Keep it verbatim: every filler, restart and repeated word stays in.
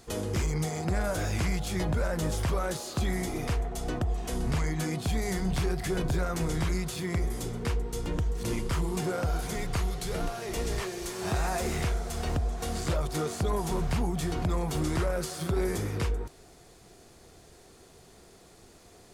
И меня, и тебя не спасти. Мы летим, детка, да мы летим в никуда, в никуда, yeah. Ай, завтра снова будет новый рассвет.